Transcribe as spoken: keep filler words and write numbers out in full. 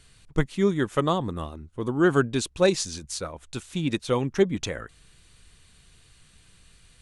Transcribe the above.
a peculiar phenomenon, for the river displaces itself to feed its own tributary.